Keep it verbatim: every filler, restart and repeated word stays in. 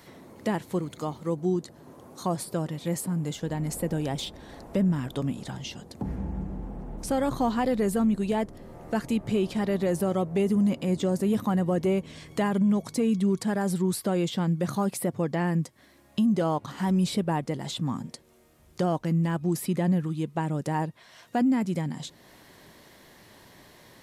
در فرودگاه رو بود خواستار رسانده شدن صدایش به مردم ایران شد. سارا خواهر رضا میگوید وقتی پیکر رضا را بدون اجازه خانواده در نقطه‌ای دورتر از روستایشان به خاک سپردند، این داغ همیشه بر دلش ماند. داغ نبوسیدن روی برادر و ندیدنش.